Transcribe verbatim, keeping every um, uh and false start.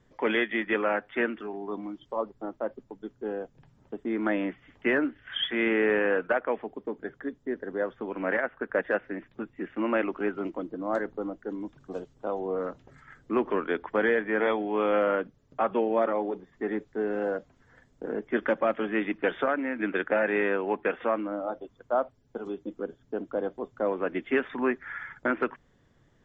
Colegii de la Centrul Municipal de Sănătate Publică să fie mai insistenți și dacă au făcut o prescripție, trebuiau să urmărească ca această instituție să nu mai lucreze în continuare până când nu se clarificau uh, lucrurile. Cu părere de rău, uh, a doua oară au desferit uh, circa patruzeci de persoane, dintre care o persoană a decedat. Trebuie să ne clarificăm care a fost cauza decesului, însă